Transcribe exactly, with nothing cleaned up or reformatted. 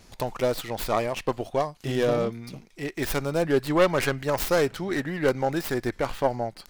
en classe ou j'en sais rien, je sais pas pourquoi. Et, euh, et, et sa nana lui a dit ouais moi j'aime bien ça et tout, et lui il lui a demandé si elle était performante.